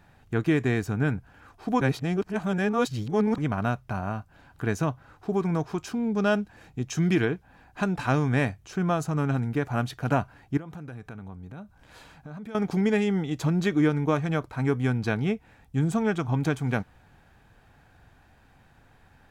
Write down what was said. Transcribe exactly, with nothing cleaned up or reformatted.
여기에 대해서는 후보 대신에 하는 것이 이원이 많았다. 그래서 후보 등록 후 충분한 준비를 한 다음에 출마 선언을 하는 게 바람직하다. 이런 판단했다는 겁니다. 한편 국민의힘 전직 의원과 현역 당협위원장이 윤석열 전 검찰총장